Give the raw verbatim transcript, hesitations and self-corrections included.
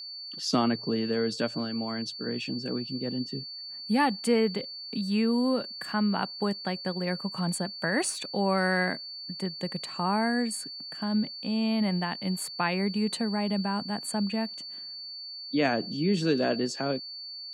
sonically, there was definitely more inspirations that we can get into. Yeah. Did you come up with like the lyrical concept first, or did the guitars come in and that inspired you to write about that subject? Yeah, usually that is how it